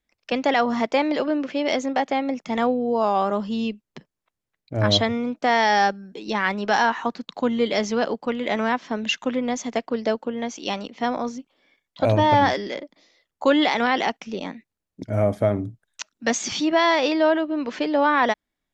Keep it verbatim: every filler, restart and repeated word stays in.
لكن انت لو هتعمل اوبن بوفيه لازم بقى تعمل تنوع رهيب، اه. عشان انت ب- يعني بقى حاطط كل الاذواق وكل الانواع، فمش كل الناس هتاكل ده وكل الناس، يعني فاهم قصدي. تحط اه فاهم. بقى ال- كل انواع الاكل يعني. اه فاهم. بس في بقى ايه اللي هو الاوبن بوفيه اللي هو على